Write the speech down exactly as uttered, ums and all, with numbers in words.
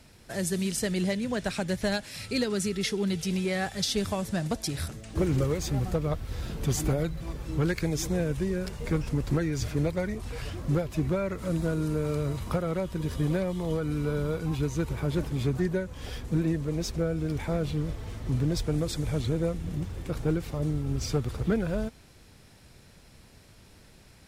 الزميل سامي الهاني وتحدث إلى وزير الشؤون الدينية الشيخ عثمان بطيخ. كل المواسم بالطبع تستعد، ولكن السنة هذه كانت متميزة في نظري باعتبار أن القرارات اللي خذيناهم والإنجازات الحاجات الجديدة اللي بالنسبة للحاج وبالنسبة لموسم الحج هذا تختلف عن السابقة. منها